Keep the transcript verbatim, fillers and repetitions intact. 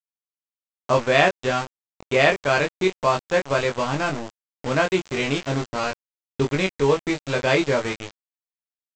ਅਵੈਧ ਜਾਂ ਗੈਰ ਕਾਰਜਸ਼ੀਲ ਫਾਸਟੈਗ ਵਾਲੇ ਵਾਹਨਾਂ ਨੂੰ ਉਨ੍ਹਾਂ ਦੀ ਸ਼੍ਰੇਣੀ ਅਨੁਸਾਰ ਦੁੱਗਣੀ ਟੋਲ ਫੀਸ ਲਗਾਈ ਜਾਵੇਗੀ।